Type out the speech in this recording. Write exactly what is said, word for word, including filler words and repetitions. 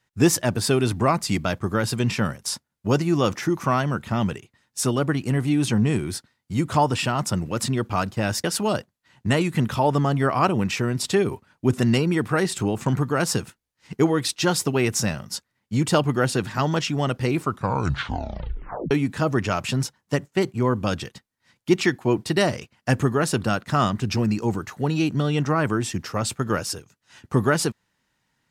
This episode is brought to you by Progressive Insurance. Whether you love true crime or comedy, celebrity interviews or news, you call the shots on what's in your podcast. Guess what? Now you can call them on your auto insurance too with the Name Your Price tool from Progressive. It works just the way it sounds. You tell Progressive how much you want to pay for car insurance. So you coverage options that fit your budget. Get your quote today at Progressive dot com to join the over twenty-eight million drivers who trust Progressive. Progressive.